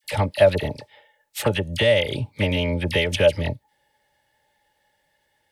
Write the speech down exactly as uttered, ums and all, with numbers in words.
become evident for the day, meaning the day of judgment,